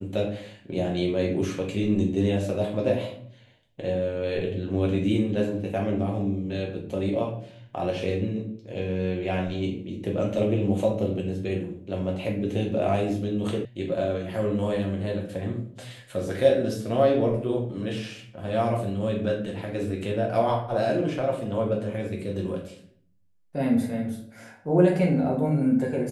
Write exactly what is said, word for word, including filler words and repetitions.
انت يعني ما يبقوش فاكرين ان الدنيا سداح مداح. آه، الموردين لازم تتعامل معاهم آه، بالطريقة، علشان آه، يعني تبقى انت راجل مفضل بالنسبة له. لما تحب تبقى عايز منه خدمة يبقى يحاول ان هو يعملها لك، فاهم؟ فالذكاء الاصطناعي برضه مش هيعرف ان هو يبدل حاجة زي كده، او على الاقل مش هيعرف ان هو يبدل حاجة زي كده دلوقتي. فهمت فهمت. ولكن أظن أن الذكاء